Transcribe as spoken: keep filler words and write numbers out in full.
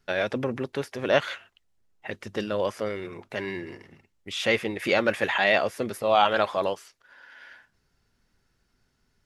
يعتبر بلوت تويست في الاخر. حته اللي هو اصلا كان مش شايف ان في امل في الحياه اصلا، بس هو عملها وخلاص.